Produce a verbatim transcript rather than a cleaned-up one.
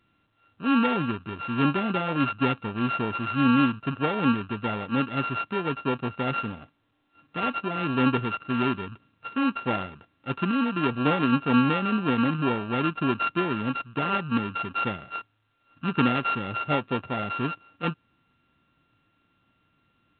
We know you're busy and don't always get the resources you need to grow in your development as a spiritual professional. That's why Linda has created True Tribe, a community of learning from men and women who are ready to experience God-made success. You can access helpful classes and